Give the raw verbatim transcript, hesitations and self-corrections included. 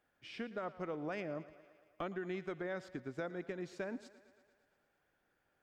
should not put a lamp underneath a basket. Does that make any sense?